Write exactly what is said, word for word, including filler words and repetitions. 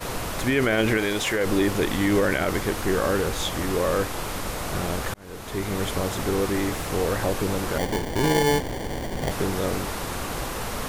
To be a manager in the industry, I believe that you are an advocate for your artists. You are uh, kind of taking responsibility for helping them guide their career, helping them